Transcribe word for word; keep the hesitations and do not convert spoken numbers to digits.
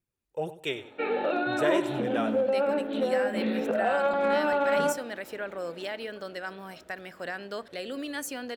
Okay, Jai Jhulelal. De conectividad de nuestra comuna de Valparaíso, me refiero al rodoviario, en donde vamos a estar mejorando la iluminación del